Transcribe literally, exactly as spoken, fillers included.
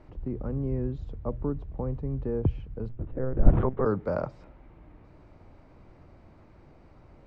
the unused, upwards-pointing dish as the pterodactyl birdbath.